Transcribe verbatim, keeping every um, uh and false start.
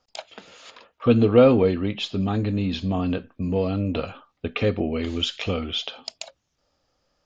When the railway reached the manganese mine at Moanda, the cableway was closed.